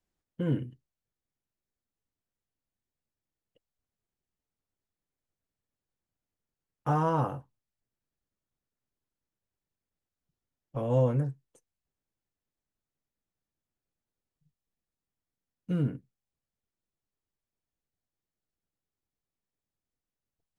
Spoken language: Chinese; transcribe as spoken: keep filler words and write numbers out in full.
嗯，啊，哦，那嗯